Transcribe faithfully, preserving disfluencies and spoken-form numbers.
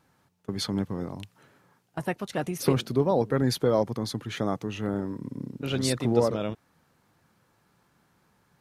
To by som nepovedal. A tak počkaj, ty si... Som študoval operný spev, ale potom som prišiel na to, že... Že nie skôr... týmto smerom.